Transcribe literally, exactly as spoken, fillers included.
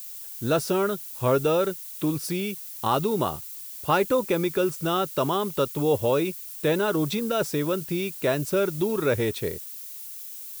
લસણ, હળદર, તુલસી, આદુમાં ફાયટોકેમિકલ્સના તમામ તત્વો હોઈ, તેના રોજિંદા સેવનથી કેન્સર દૂર રહે છે.